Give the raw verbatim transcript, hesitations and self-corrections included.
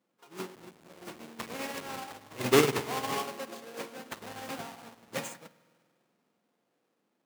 Indeed.